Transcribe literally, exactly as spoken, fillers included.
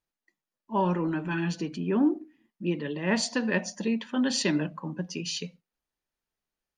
Ofrûne woansdeitejûn wie de lêste wedstriid fan de simmerkompetysje.